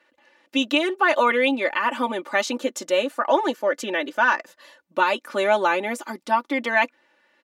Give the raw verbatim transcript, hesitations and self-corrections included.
Begin by ordering your at-home impression kit today for only fourteen ninety-five. Bite Clear aligners are doctor direct.